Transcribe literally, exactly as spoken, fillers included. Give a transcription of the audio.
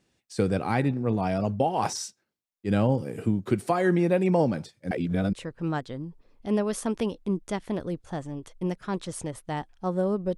so that I didn't rely on a boss, you know, who could fire me at any moment. And I even your curmudgeon, and there was something indefinitely pleasant in the consciousness that, although a